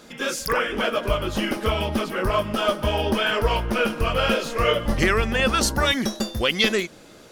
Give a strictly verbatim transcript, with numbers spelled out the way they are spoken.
This spring we're the plumbers you call, cause we're on the ball, we're Auckland Plumbers Group. Here and there this spring, when you need